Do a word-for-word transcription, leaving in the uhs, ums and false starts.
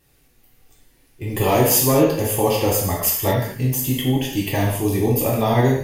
In Greifswald erforscht das Max-Planck-Institut die Kernfusionsanlage